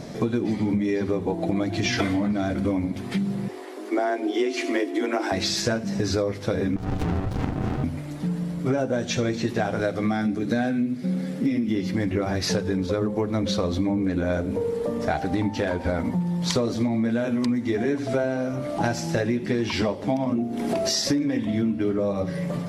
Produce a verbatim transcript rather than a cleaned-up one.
خود ارومیه و با کمک شما مردم من یک میلیون و هشتصد هزار تا ام و بچه هایی که دغدغه من بودن این یک میلیون و هشتصد امضا رو بردم سازمان ملل تقدیم کردم. سازمان ملل اونو گرفت و از طریق ژاپن سه میلیون دلار